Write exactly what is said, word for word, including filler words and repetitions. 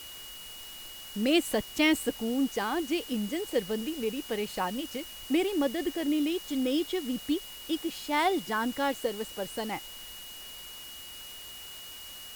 में सच्चैं सकून च आं जे इंजन सरबंधी मेरी परेशानी च मेरी मदद करने लेई चेन्नई च वीपी इक शैल जानकार सर्विस पर्सन ऐ।